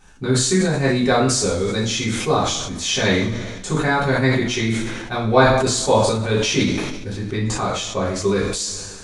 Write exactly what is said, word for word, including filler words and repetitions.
No sooner had he done so than she flushed with shame, took out her handkerchief, and wiped the spot on her cheek that had been touched by his lips.